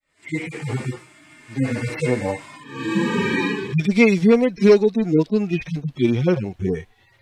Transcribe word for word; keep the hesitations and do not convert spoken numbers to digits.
এদিকে ইভিএমের ধীরগতির নতুন দৃষ্টান্ত তৈরি হয় রংপুরে।